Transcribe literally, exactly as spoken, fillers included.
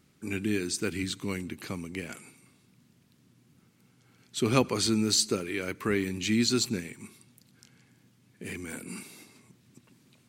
And it is that he's going to come again. So help us in this study, I pray in Jesus' name. Amen.